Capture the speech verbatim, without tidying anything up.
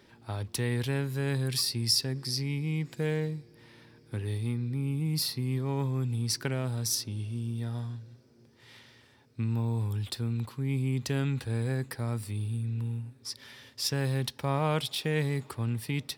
a te reversis exipe, remissionis gratiam, multum quidem peccavimus, sed parce confitemus